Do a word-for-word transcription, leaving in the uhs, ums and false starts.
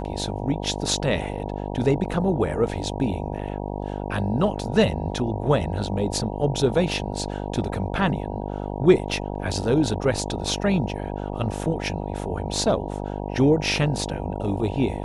puppies have reached the stairhead do they become aware of his being there, and not then till Gwen has made some observations to the companion, which, as those addressed to the stranger, unfortunately for himself, George Shenstone overhears.